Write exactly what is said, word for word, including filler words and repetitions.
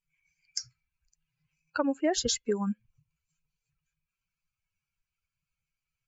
Камуфляж и шпион.